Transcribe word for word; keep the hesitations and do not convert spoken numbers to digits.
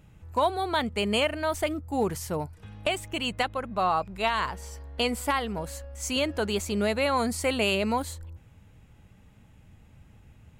Cómo mantenernos en curso. Escrita por Bob Gass. En Salmos ciento diecinueve, once leemos: